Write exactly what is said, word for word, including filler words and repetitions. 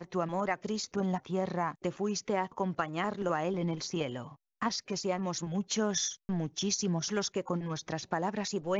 tu amor a Cristo en la tierra, te fuiste a acompañarlo a Él en el cielo. Haz que seamos muchos, muchísimos los que con nuestras palabras y buenas